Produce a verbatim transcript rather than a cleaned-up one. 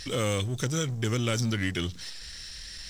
वो कहते हैं devil lies in the detail.